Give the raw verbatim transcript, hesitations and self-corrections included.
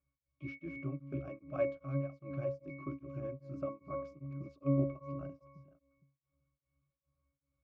Die Stiftung will einen Beitrag zum geistig-kulturellen Zusammenwachsen ganz Europas leisten.